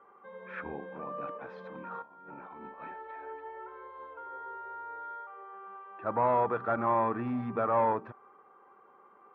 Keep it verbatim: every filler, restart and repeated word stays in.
شوق را در پستوی خانه نهان باید کرد. کباب قناری بر آتش